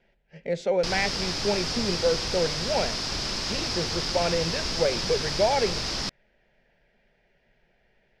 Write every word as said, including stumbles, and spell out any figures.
And so in Matthew twenty-two and verse thirty-one, Jesus responded in this way, but regarding